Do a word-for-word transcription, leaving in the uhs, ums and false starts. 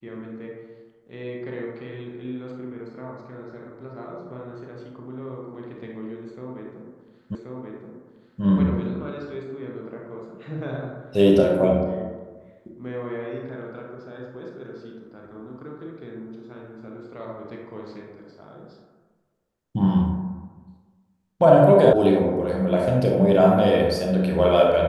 Efectivamente, eh, creo que el- el- los primeros trabajos que van a ser reemplazados van a ser así como, lo, como el que tengo yo en este momento. Bueno, Mm, menos mal estoy estudiando otra cosa. sí, tal cual. Seguramente me voy a dedicar a otra cosa después, pero sí, total, no, no creo que le queden muchos años a los trabajos de call center, ¿sabes? Mm. Bueno, creo que el público, por ejemplo, la gente muy grande, siento que igual va a depender